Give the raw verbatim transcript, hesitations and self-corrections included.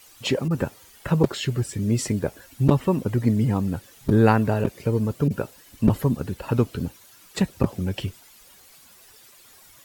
G ꯑꯃꯗ ꯊꯕꯛ ꯁꯨꯕ ꯁꯤꯟꯃꯤꯁꯤꯡꯗ ꯃꯐꯝ ꯑꯗꯨꯒꯤ ꯃꯤꯌꯥꯝꯅ ꯂꯥꯟꯗꯥꯔꯛꯂꯕ ꯃꯇꯨꯡꯗ ꯃꯐꯝ ꯑꯗꯨ ꯊꯥꯗꯣꯛꯇꯨꯅ ꯆꯠꯄ ꯍꯧꯅꯈꯤ꯫